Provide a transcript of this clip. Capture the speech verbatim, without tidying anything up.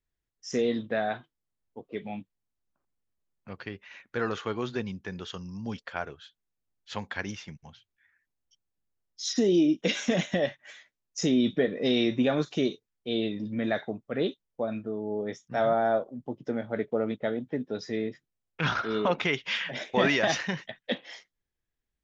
Zelda, Pokémon. Ok, pero los juegos de Nintendo son muy caros, son carísimos. Sí, sí, pero eh, digamos que eh, me la compré cuando Ujú. estaba un poquito mejor económicamente, entonces, eh, Ok, podías.